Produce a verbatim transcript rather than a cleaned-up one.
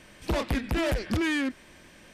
fucking dick. Leave.